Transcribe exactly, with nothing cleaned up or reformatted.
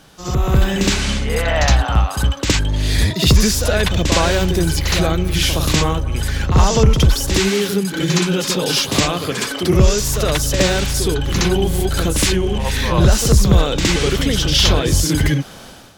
Ich disste ein paar Bayern, denn sie klangen wie Schwachmaten. Aber du toppst deren behinderte Aussprache. Du rollst das R zur Provokation. Lass das mal lieber, du klingst schon scheiße genug.